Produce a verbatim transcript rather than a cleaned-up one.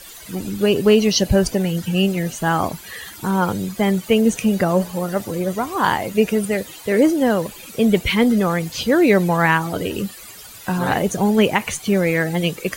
ways you're supposed to maintain yourself, um, then things can go horribly awry, because there there is no independent or interior morality. Uh, right. It's only exterior and